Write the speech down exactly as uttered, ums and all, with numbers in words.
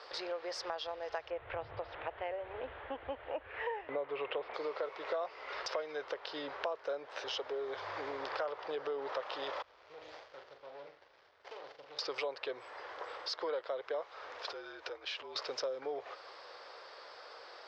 Gdzie lubię smażone takie prosto z patelni. No dużo czosnku do karpika. Fajny taki patent, żeby karp nie był taki, no jak to powiem, po prostu wrzątkiem skórę karpia. Wtedy ten śluz, ten cały muł